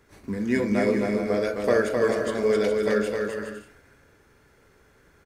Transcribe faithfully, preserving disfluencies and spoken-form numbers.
I mean, you'll know, you know by that first person, the way that first person.